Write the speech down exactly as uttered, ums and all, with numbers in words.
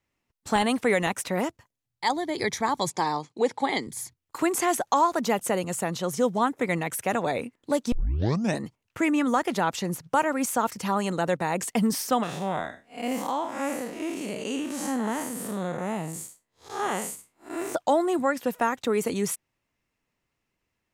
Planning for your next trip? Elevate your travel style with Quince. Quince has all the jet-setting essentials you'll want for your next getaway. Like Woman. Premium luggage options, buttery soft Italian leather bags, and so much more. It only works with factories that use